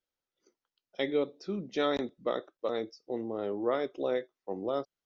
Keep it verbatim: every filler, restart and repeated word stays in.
I got two giant bug bites on my right leg from last week.